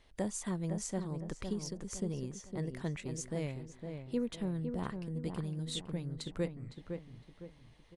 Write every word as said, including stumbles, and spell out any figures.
Thus having settled the peace of the cities and the countries there, he returned back in the beginning of spring to Britain.